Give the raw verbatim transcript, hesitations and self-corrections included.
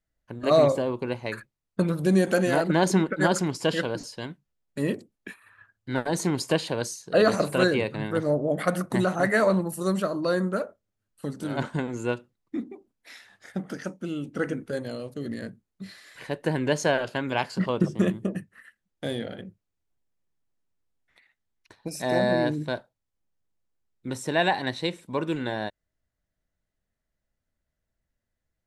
خلي بالك اه. مستوعب كل حاجه. انا في دنيا تانية، نا- انا في ناقص دنيا تانية ناقص مستشفى بس، فاهم؟ ايه. ناقص المستشفى بس ايوه اللي تشتغل فيها حرفيا كمان. حرفيا، هو هو محدد كل حاجه وانا المفروض امشي على اللاين ده. فقلت له لا. بالظبط. خدت خدت التراك التاني على طول يعني. خدت هندسه، فاهم؟ بالعكس خالص يعني. ايوه ايوه. بس آه ف تمام. بس لا لا، انا شايف برضو ان